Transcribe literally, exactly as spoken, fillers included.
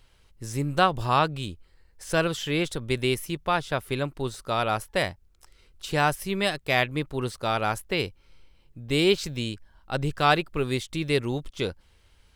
ज़िंदा भाग गी सर्वश्रेश्ठ बदेसी भाशा फिल्म पुरस्कार आस्तै छेआसिमें अकैडमी पुरस्कार आस्तै देश दी आधिकारिक प्रविश्टी दे रूप च